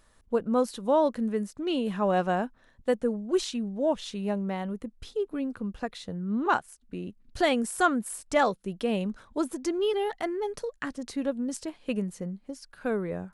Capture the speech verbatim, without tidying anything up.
What most of all convinced me, however, that the wishy-washy young man with the pea-green complexion must be playing some stealthy game was the demeanor and mental attitude of Mister Higginson, his courier.